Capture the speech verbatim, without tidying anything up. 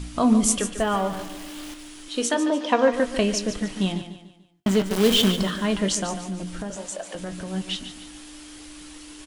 Oh, Mister Bell. She suddenly covered her face with her hand, as if wishing to hide herself from the presence of the recollection.